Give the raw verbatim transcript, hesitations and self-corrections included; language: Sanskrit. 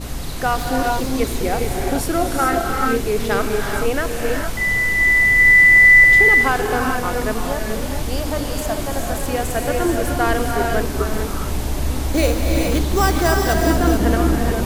काफूर इत्यस्य खुसरो खान इत्येतेषां सेनात्वेन दक्षिणभारतम् आक्रम्य देहली सल्तनतस्य सततं विस्तारं कुर्वन् युद्धे जित्वा च प्रभूतं धनं